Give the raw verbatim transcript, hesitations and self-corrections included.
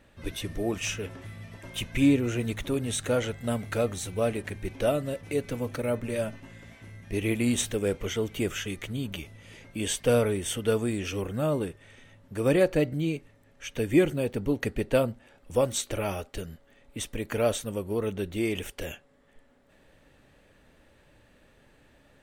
Быть и больше. Теперь уже никто не скажет нам, как звали капитана этого корабля. Перелистывая пожелтевшие книги и старые судовые журналы, говорят одни, что верно это был капитан Ван Стратен из прекрасного города Дельфта.